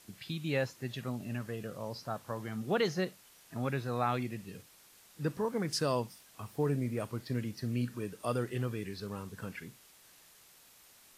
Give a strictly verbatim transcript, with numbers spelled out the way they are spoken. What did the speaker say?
the P D S Digital Innovator All-Stop Program. What is it, and what does it allow you to do? The program itself afforded me the opportunity to meet with other innovators around the country.